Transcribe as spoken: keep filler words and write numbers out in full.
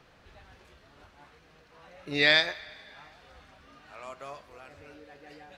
Iya. Halo Dok,